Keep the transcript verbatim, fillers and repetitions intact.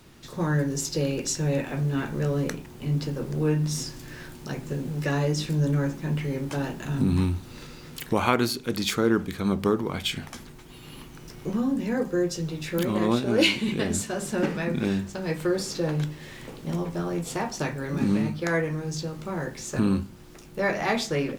corner of the state, so I, I'm not really into the woods like the guys from the North Country, but... Um, mm-hmm. Well, how does a Detroiter become a bird watcher? Well, there are birds in Detroit, oh, actually. Yeah. I saw some of my, yeah. saw my first uh, yellow-bellied sapsucker in my mm-hmm. backyard in Rosedale Park. So mm. there actually,